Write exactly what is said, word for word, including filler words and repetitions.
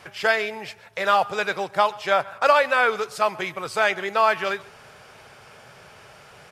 change in our political culture. And I know that some people are saying to me, Nigel, it's